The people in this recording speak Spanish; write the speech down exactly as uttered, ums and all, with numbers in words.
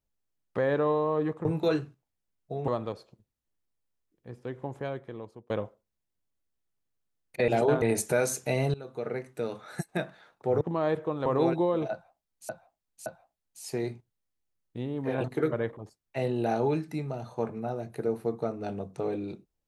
pero yo creo Un que gol. Un- Lewandowski. Estoy confiado de que lo superó. El A U, Quizá, estás en lo correcto. Por ¿cómo va a ir con un un gol. gol? Ah, sí. Y mira, Eh, están creo parejos. en la última jornada, creo fue cuando anotó el,